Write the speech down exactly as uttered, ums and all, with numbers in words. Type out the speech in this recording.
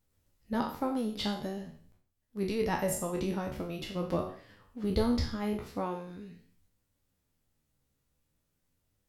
not from each other. We do that as well. We do hide from each other, but we don't hide from